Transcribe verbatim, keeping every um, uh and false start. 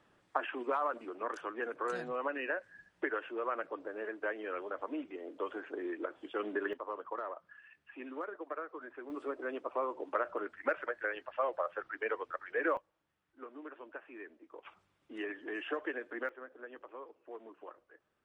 ayudaban, digo, no resolvían el problema sí. de ninguna manera, pero ayudaban a contener el daño de alguna familia. Entonces eh, la situación del año pasado mejoraba. Si en lugar de comparar con el segundo semestre del año pasado, comparás con el primer semestre del año pasado para hacer primero contra primero, los números son casi idénticos. Y el, el shock en el primer semestre del año pasado fue muy fuerte.